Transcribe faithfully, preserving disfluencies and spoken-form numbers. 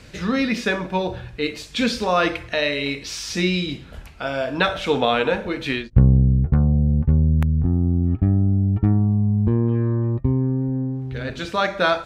It's really simple. It's just like a C uh, natural minor, which is okay, just like that.